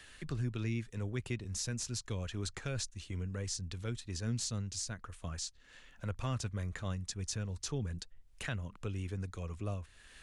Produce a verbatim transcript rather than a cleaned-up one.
People who believe in a wicked and senseless God who has cursed the human race and devoted his own son to sacrifice and a part of mankind to eternal torment cannot believe in the God of love.